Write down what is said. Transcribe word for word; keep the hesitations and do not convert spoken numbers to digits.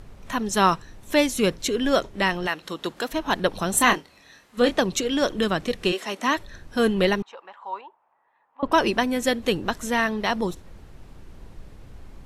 thăm dò, phê duyệt trữ lượng đang làm thủ tục cấp phép hoạt động khoáng sản, với tổng trữ lượng đưa vào thiết kế khai thác hơn mười lăm triệu mét khối. Vừa qua, Ủy ban Nhân dân tỉnh Bắc Giang đã bổ